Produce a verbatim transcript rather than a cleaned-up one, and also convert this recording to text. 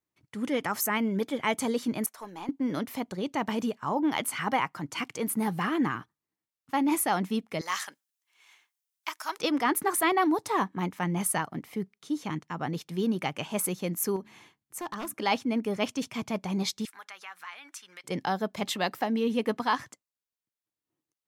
dudelt auf seinen mittelalterlichen Instrumenten und verdreht dabei die Augen, als habe er Kontakt ins Nirvana. Vanessa und Wiebke lachen. Er kommt eben ganz nach seiner Mutter, meint Vanessa und fügt kichernd, aber nicht weniger gehässig hinzu. Zur ausgleichenden Gerechtigkeit hat deine Stiefmutter ja Valentin mit in eure Patchwork-Familie gebracht.